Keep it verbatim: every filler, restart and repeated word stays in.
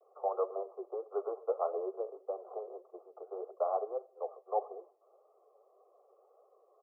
Gewoon dat mensen dit bewuster gaan leven. Ik ben geen intrinsieke vegetariër, nog, nog niet.